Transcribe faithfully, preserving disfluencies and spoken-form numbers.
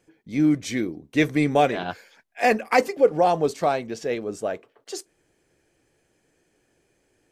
you Jew, give me money. Yeah. And I think what Ram was trying to say was like, just